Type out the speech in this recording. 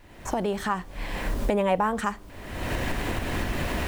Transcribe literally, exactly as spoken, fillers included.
สวัสดีค่ะเป็นยังไงบ้างคะ